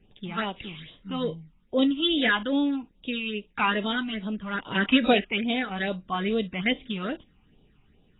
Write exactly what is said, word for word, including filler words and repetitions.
Yeah. तो उन्हीं यादों के कारवां में हम थोड़ा आगे बढ़ते हैं और अब बॉलीवुड बहस की ओर।